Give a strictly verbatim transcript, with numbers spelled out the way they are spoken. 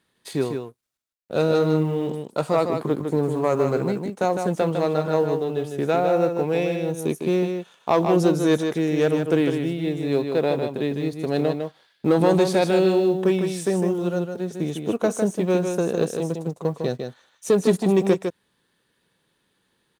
chill. Um, a falar com porque tínhamos levado a marmita e tal, sentámos lá na relva da universidade, a comer, não sei o quê. Alguns a dizer que eram três dias, e eu, caramba, três dias também não, não vão deixar o país sem luz durante três dias. Por acaso sempre tive assim bastante confiante. Sempre tive comunicação.